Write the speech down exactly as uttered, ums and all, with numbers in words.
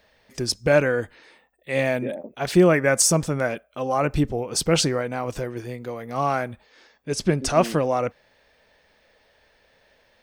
this better. And yeah. I feel like that's something that a lot of people, especially right now with everything going on, it's been mm-hmm. tough for a lot of